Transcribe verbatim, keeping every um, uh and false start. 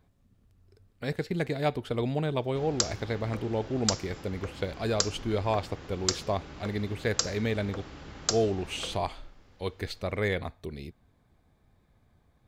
No ehkä silläkin ajatuksella, kun monella voi olla ehkä se vähän tuloa kulmakin, että niinku se ajatus työhaastatteluista, ainakin niinku se, että ei meillä niinku koulussa oikeastaan reenattu niitä.